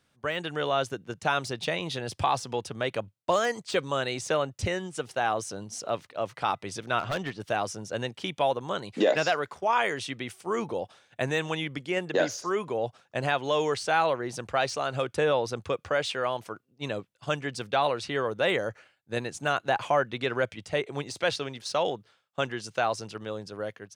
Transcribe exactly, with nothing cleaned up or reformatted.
Brandon realized that the times had changed and it's possible to make a bunch of money selling tens of thousands of, of copies, if not hundreds of thousands, and then keep all the money. Yes. Now, that requires you be frugal. And then when you begin to yes. be frugal and have lower salaries and Priceline hotels and put pressure on for, you know, hundreds of dollars here or there, then it's not that hard to get a reputation, especially when you've sold hundreds of thousands or millions of records.